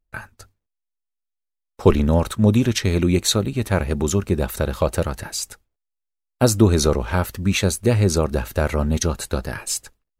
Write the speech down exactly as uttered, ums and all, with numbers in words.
رند. پولینورت مدیر چهل و یک ساله طرح بزرگ دفتر خاطرات است. از دو هزار و هفت بیش از ده هزار دفتر را نجات داده است.